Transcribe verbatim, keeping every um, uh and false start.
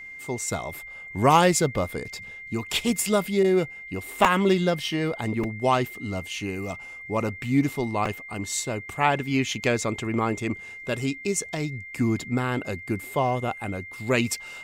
self, rise above it. Your kids love you, your family loves you, and your wife loves you. What a beautiful life. I'm so proud of you. She goes on to remind him that he is a good man, a good father, and a great